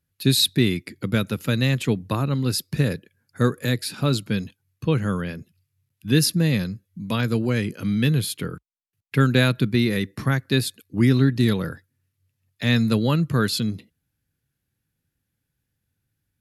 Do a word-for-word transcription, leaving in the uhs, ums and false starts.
to speak about the financial bottomless pit her ex-husband put her in. This man, by the way, a minister, turned out to be a practiced wheeler-dealer, and the one person